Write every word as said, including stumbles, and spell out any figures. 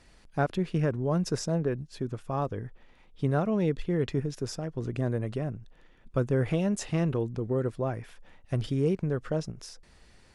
After he had once ascended to the Father, he not only appeared to his disciples again and again, but their hands handled the word of life, and he ate in their presence.